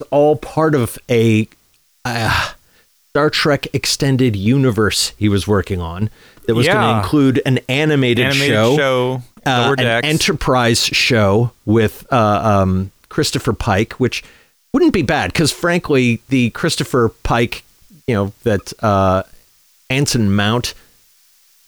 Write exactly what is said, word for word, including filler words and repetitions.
all part of a uh, Star Trek extended universe he was working on that was yeah. going to include an animated, animated show, show uh, an Enterprise show with uh, um, Christopher Pike, which wouldn't be bad because, frankly, the Christopher Pike, you know, that uh, Anson Mount